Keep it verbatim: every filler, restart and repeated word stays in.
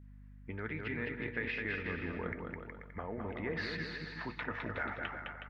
In origine i pesci erano due, ma uno di essi fu trafugato.